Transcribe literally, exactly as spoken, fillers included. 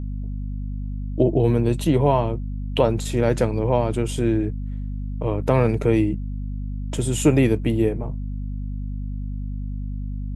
我我们的计划短期来讲的话，就是呃，当然可以就是顺利的毕业嘛。